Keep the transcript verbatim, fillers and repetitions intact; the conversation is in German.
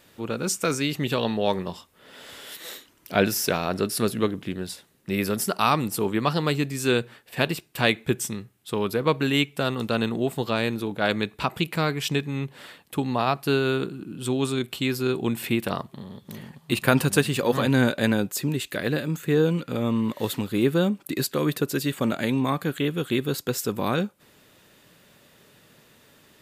Oder das, da sehe ich mich auch am Morgen noch. Alles, ja, ansonsten was übergeblieben ist. Nee, sonst ein Abend so. Wir machen immer hier diese Fertigteigpizzen. So, selber belegt dann und dann in den Ofen rein. So geil mit Paprika geschnitten, Tomate, Soße, Käse und Feta. Ich kann tatsächlich auch eine, eine ziemlich geile empfehlen, ähm, aus dem Rewe. Die ist, glaube ich, tatsächlich von der Eigenmarke Rewe. Rewe ist beste Wahl.